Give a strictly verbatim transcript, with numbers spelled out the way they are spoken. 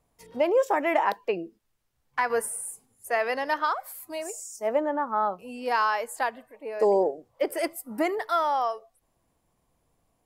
When you started acting? I was seven and a half, maybe. Seven and a half? Yeah, I started pretty early. So, it's it's been a